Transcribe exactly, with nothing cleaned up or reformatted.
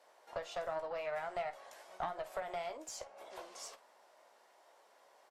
pushed out all the way around there on the front end. And